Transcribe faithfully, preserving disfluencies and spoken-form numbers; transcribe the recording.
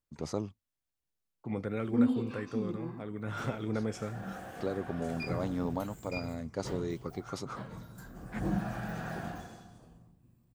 Total. Como tener alguna junta y todo, ¿no? Alguna, alguna mesa. Claro, como un rebaño de humanos para en caso de cualquier cosa.